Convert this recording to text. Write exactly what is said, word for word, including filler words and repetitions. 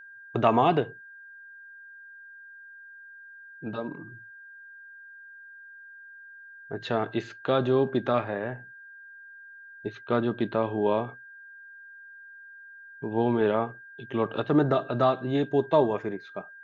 दामाद। दम अच्छा, इसका जो पिता है, इसका जो पिता हुआ वो मेरा इकलौता। अच्छा मैं दा, दा, ये पोता हुआ फिर इसका।